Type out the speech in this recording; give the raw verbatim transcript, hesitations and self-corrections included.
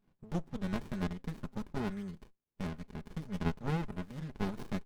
Beaucoup de nationalités se retrouvent à Munich et avec la crise migratoire, la ville est en